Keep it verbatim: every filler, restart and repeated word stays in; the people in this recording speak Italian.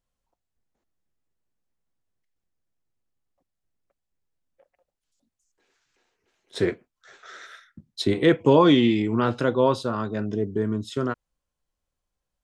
Sì. Sì, e poi un'altra cosa che andrebbe menzionata